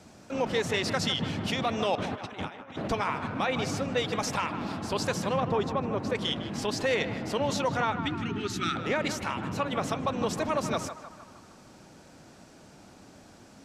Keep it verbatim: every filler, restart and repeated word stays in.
を形成。しかしきゅうばんのヒットが前に進んでいきました。そしてその後いちばんの奇跡、そしてその後ろからピンクの帽子はレアリスタ、さらにはさんばんのステファノスが